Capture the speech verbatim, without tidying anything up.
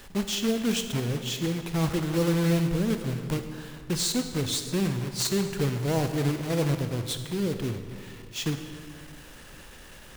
What she understood she encountered willingly and bravely, but the simplest thing that seemed to involve any element of obscurity, she